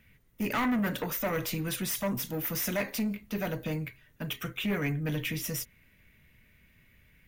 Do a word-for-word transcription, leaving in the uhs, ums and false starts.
The Armament Authority was responsible for selecting, developing, and procuring military systems.